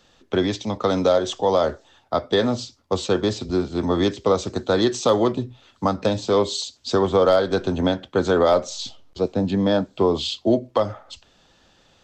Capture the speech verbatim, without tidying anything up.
previsto no calendário escolar. Apenas os serviços desenvolvidos pela Secretaria de Saúde mantêm seus, seus horários de atendimento preservados. Os atendimentos U P A,